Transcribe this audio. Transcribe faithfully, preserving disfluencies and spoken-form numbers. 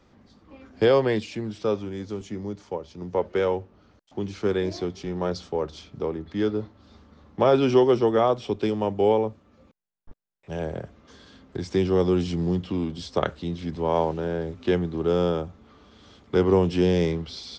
Realmente, o time dos Estados Unidos é um time muito forte. No papel, com diferença, é o time mais forte da Olimpíada. Mas o jogo é jogado, só tem uma bola. É, eles têm jogadores de muito destaque individual, né? Kevin Durant, LeBron James,